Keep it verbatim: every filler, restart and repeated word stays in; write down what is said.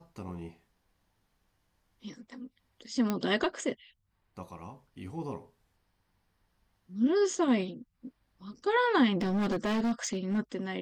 ったのに。いや、でも、私もう大学生だよ。だから違法だろ。うるさい。わからないんだよ。まだ大学生になってない